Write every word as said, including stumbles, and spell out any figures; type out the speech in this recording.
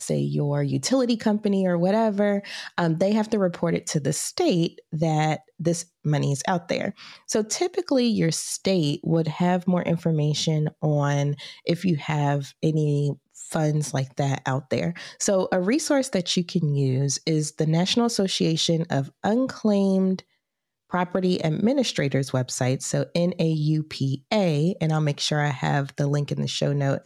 say your utility company or whatever, um, they have to report it to the state that this money is out there. So typically your state would have more information on if you have any funds like that out there. So a resource that you can use is the National Association of Unclaimed Property Administrators website, so N A U P A, and I'll make sure I have the link in the show note